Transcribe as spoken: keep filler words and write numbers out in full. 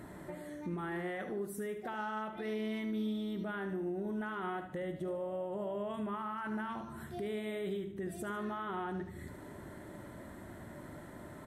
मैं उसका प्रेमी बनूं नाथ जो मानव के हित समान।